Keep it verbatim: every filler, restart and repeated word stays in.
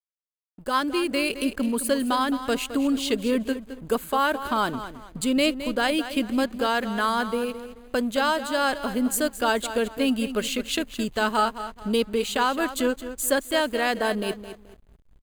गांधी दे इक मुसलमान पश्तून शगिर्द गफ्फार खान, जि'नें खुदाई खिदमतगर नांऽ दे पंजाह् ज्हार अहिंसक कार्जकर्तें गी प्रशिक्षत कीता हा, ने पेशावर च सत्याग्रह दा नेतृत्व कीता।